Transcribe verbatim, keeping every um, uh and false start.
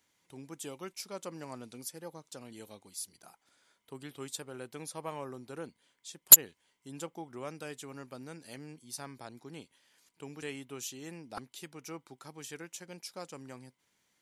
동부 지역을 추가 점령하는 등 세력 확장을 이어가고 있습니다. 독일 도이체벨레 등 서방 언론들은 십팔일 인접국 르완다의 지원을 받는 엠 이십삼 반군이 동부 제이 도시인 남키부주 부카부시를 최근 추가 점령했